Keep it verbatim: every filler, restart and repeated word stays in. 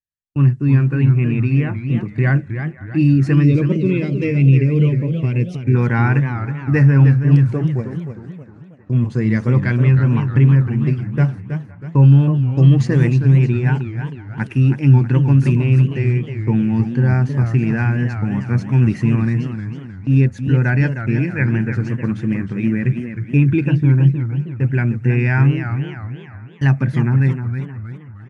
un estudiante de ingeniería industrial y se me dio la oportunidad de venir a Europa para explorar desde un punto, pues, como se diría coloquialmente, más primermundista, cómo, cómo se ve la ingeniería aquí en otro continente, con otras facilidades, con otras condiciones, y explorar y adquirir realmente ese conocimiento y ver qué implicaciones se plantean las personas de